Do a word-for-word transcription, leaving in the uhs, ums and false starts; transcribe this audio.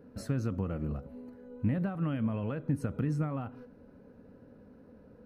sve zaboravila. Nedavno je maloletnica priznala